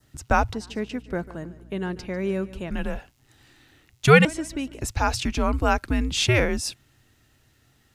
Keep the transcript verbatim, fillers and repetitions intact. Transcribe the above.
It's Baptist Church of Brooklyn in Ontario, Canada. Join us this week as Pastor John Blackman shares